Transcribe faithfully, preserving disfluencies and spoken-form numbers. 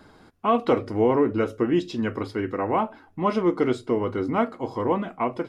Автор твору для сповіщення про свої права може використовувати знак охорони авторських